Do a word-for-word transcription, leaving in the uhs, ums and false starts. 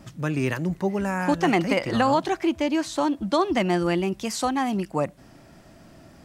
van liderando un poco la... Justamente, la los ¿no? otros criterios son dónde me duele, en qué zona de mi cuerpo.